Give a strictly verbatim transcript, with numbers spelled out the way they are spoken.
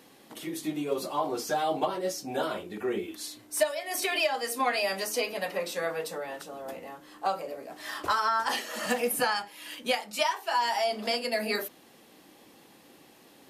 Q Studios on LaSalle, minus nine degrees. So in the studio this morning, I'm just taking a picture of a tarantula right now. Okay, there we go. Uh, it's, uh, yeah, Jeff uh, and Megan are here.